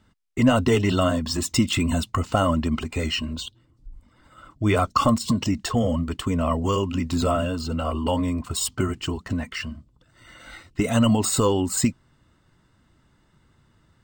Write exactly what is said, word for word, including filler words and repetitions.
In our daily lives, this teaching has profound implications. We are constantly torn between our worldly desires and our longing for spiritual connection. The animal soul seeks